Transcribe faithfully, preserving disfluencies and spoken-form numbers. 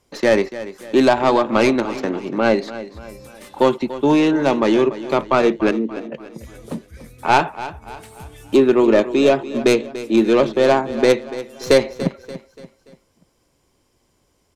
y las aguas marinas, océanos y mares, constituyen la mayor capa del planeta. A. Hidrografía. B. Hidrosfera. B. C.